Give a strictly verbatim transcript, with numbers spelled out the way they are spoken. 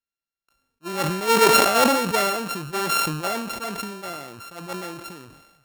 We have made it all the way down to verse one twenty-nine from the nineteenth.